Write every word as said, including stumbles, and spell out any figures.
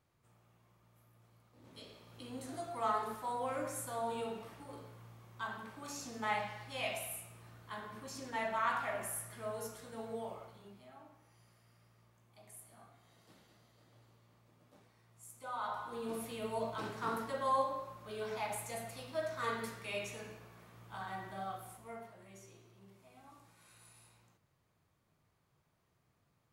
into the ground forward, so you put, I'm pushing my hips, I'm pushing my buttocks close to the wall. Inhale, exhale. Stop when you feel uncomfortable, when your hips, just take your time to get uh, the forward position.